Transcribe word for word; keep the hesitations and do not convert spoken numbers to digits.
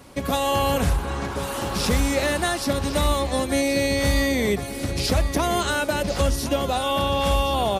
کار شیعه نشد ناامید، شد تا ابد استوار.